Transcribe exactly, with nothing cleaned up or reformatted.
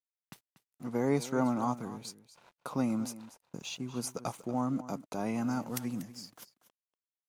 Various Roman authors claims that she was a form of Diana or Venus.